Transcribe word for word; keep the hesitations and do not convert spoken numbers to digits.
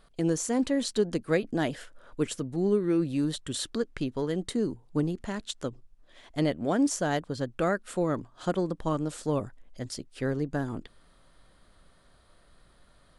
In the center stood the great knife, which the Boolooroo used to split people in two when he patched them, and at one side was a dark form huddled upon the floor and securely bound.